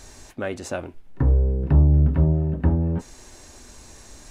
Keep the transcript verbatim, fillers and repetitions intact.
major seven.